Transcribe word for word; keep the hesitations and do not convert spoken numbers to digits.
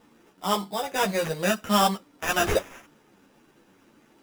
Um, what I got here is a Milcom M S